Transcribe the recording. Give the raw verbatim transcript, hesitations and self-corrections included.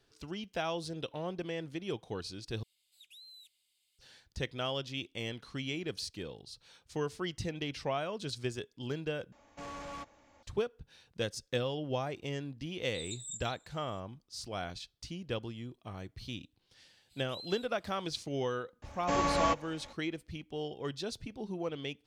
three thousand on-demand video courses to help technology and creative skills. For a free ten-day trial, just visit Lynda Twip. That's L Y N D A dot com slash T W I P. Now, lynda dot com is for problem solvers, creative people, or just people who want to make